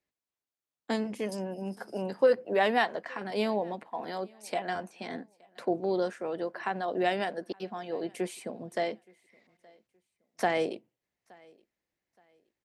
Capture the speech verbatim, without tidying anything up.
嗯，这你你会远远的看到，因为我们朋友前两天徒步的时候就看到远远的地方有一只熊在在